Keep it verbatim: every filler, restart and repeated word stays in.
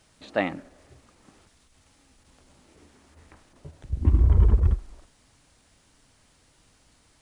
Stand.